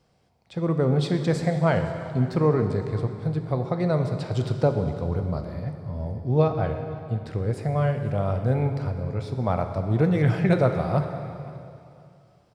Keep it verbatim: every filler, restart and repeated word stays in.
책으로 배우는 실제 생활, 인트로를 이제 계속 편집하고 확인하면서 자주 듣다 보니까 오랜만에 어, 우아알, 인트로에 생활이라는 단어를 쓰고 말았다 뭐 이런 얘기를 하려다가